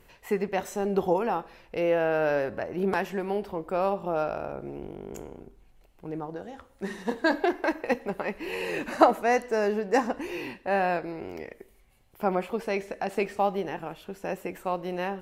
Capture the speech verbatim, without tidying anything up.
C'est des personnes drôles et euh, bah, l'image le montre encore. Euh, on est mort de rire. Non, en fait, je veux dire, euh, enfin, moi je trouve ça ex assez extraordinaire. Je trouve ça assez extraordinaire